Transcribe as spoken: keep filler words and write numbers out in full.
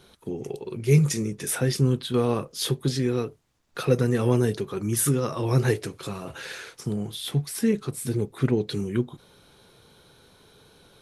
こう、現地に行って最初のうちは食事が体に合わないとか、水が合わないとか、その食生活での苦労っていうのもよく